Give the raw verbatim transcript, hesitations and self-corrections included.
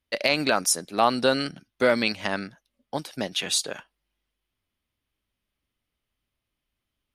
England sind London, Birmingham und Manchester.